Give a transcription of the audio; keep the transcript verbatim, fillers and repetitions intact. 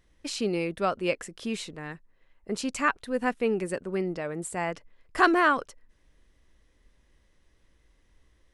She knew dwelt the executioner, and she tapped with her fingers at the window and said, "Come out!"